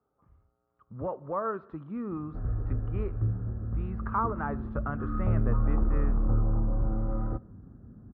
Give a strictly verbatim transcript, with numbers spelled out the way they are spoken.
what words to use to get these colonizers to understand that this is